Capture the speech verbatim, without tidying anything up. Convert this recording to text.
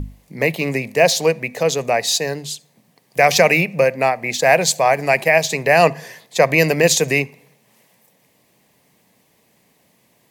making thee desolate because of thy sins. Thou shalt eat, but not be satisfied, and thy casting down shall be in the midst of thee.